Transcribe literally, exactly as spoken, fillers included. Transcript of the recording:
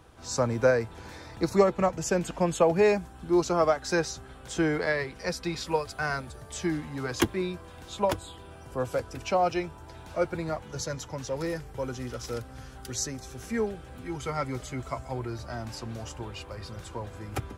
sunny day. If we open up the center console here, we also have access to a S D slot and two U S B slots for effective charging. Opening up the center console here, apologies, that's a receipt for fuel. You also have your two cup holders and some more storage space in a twelve V